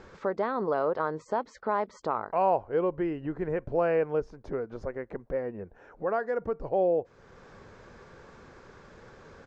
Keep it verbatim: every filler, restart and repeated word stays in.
for download on Subscribestar. Oh, it'll be. You can hit play and listen to it just like a companion. We're not going to put the whole